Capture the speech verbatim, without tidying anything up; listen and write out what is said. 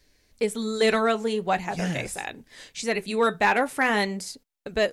is literally what Heather yes. Gay said. She said, if you were a better friend, but